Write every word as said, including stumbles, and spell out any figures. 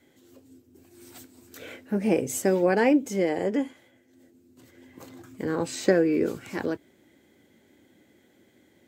Okay, so what I did, and I'll show you how to look.